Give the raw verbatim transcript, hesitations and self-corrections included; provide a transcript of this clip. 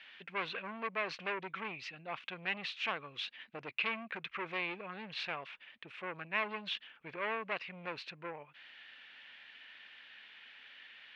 It was only by slow degrees and after many struggles that the king could prevail on himself to form an alliance with all that he most abhorred.